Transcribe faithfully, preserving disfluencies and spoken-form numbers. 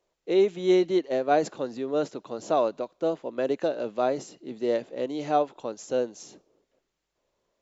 A V A did advise consumers to consult a doctor for medical advice if they have any health concerns.